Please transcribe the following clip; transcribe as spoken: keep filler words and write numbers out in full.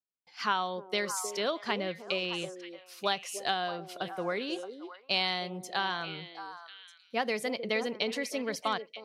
how there's still kind of a flex of authority. And um, yeah, there's an there's an interesting response.